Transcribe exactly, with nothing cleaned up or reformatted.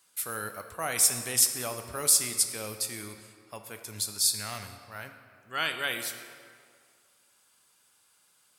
for a price, and basically all the proceeds go to help victims of the tsunami, right? Right, right.